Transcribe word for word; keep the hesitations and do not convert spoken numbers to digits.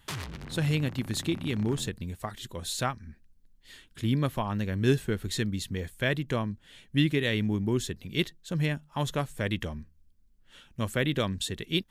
så hænger de forskellige målsætninger faktisk også sammen. Klimaforandringer medfører f.eks. mere fattigdom, hvilket er imod målsætning et, som her afskaffer fattigdom. Når fattigdommen sætter ind,